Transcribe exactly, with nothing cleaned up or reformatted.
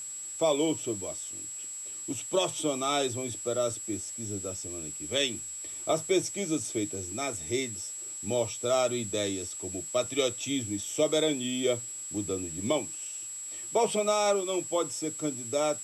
falou sobre o assunto. Os profissionais vão esperar as pesquisas da semana que vem. As pesquisas feitas nas redes mostraram ideias como patriotismo e soberania mudando de mãos. Bolsonaro não pode ser candidato